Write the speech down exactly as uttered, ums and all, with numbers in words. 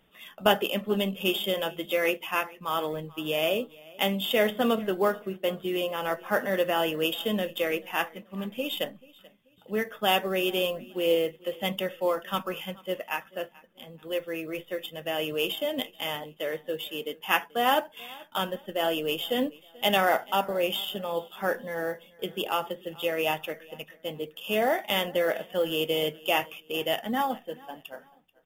about the implementation of the Jerry PACT model in V A, and share some of the work we've been doing on our partnered evaluation of Jerry PACT implementation. We're collaborating with the Center for Comprehensive Access and Delivery Research and Evaluation and their associated PACT Lab on this evaluation, and our operational partner is the Office of Geriatrics and Extended Care and their affiliated G A C Data Analysis Center.